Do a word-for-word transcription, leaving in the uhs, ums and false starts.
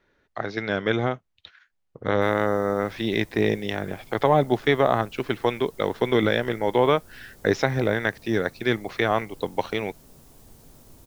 عايزين نعملها. آه في ايه تاني يعني احنا طبعا البوفيه بقى هنشوف الفندق، لو الفندق اللي هيعمل الموضوع ده هيسهل علينا كتير، اكيد البوفيه عنده طباخين